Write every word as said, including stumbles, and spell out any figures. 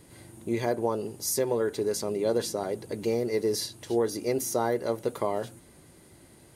You had one similar to this on the other side. Again, it is towards the inside of the car.